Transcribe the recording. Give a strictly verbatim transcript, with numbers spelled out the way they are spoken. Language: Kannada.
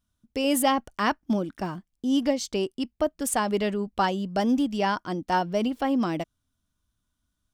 ಪೇಜ಼್ಯಾಪ್ ಆಪ್ ಮೂಲ್ಕ ಈಗಷ್ಟೇ ಇಪ್ಪತ್ತು ಸಾವಿರ ರೂಪಾಯಿ ಬಂದಿದ್ಯಾ ಅಂತ ವೆರಿಫೈ಼ ಮಾಡಕ್ಕಾಗತ್ತಾ?